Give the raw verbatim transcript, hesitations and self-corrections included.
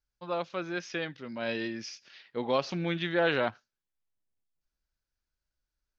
Não dá pra fazer sempre, mas eu gosto muito de viajar.